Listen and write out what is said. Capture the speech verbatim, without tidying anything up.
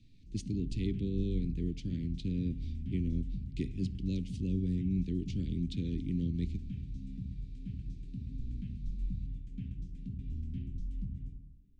this little table, and they were trying to, you know, get his blood flowing. They were trying to, you know, make it